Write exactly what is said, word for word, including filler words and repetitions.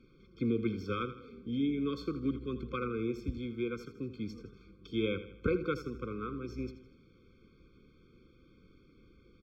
que mobilizaram, e o nosso orgulho quanto paranaense de ver essa conquista, que é para a educação do Paraná, mas em